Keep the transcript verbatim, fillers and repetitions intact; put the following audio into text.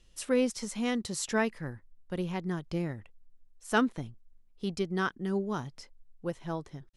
He raised his hand to strike her, but he had not dared. Something, he did not know what, withheld him.